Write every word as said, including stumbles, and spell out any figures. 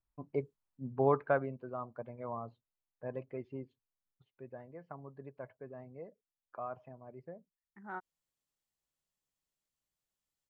एक बोट का भी इंतजाम करेंगे वहां से। पहले किसी उस पे जाएंगे, समुद्री तट पे जाएंगे कार से हमारी से। हाँ